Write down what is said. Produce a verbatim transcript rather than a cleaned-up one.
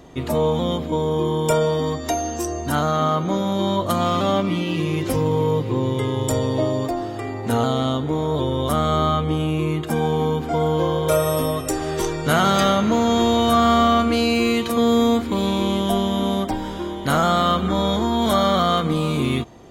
陀佛，南无阿弥陀佛，南无阿弥陀佛，南无阿弥陀佛，南无阿弥。